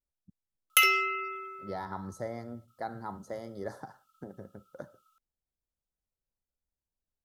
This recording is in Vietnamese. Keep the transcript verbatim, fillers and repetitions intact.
Dạ hầm sen, canh hầm sen gì đó.